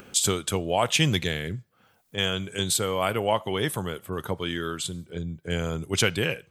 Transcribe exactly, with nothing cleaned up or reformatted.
to to watching the game, and and so I had to walk away from it for a couple of years, and and and which I did.